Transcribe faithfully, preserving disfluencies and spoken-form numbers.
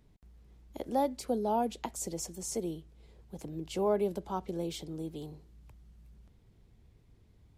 It led to a large exodus of the city, with a majority of the population leaving.